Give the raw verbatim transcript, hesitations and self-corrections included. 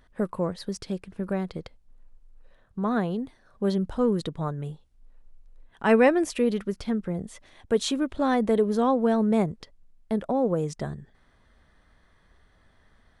Her course was taken for granted. Mine was imposed upon me. I remonstrated with Temperance, but she replied that it was all well meant, and always done.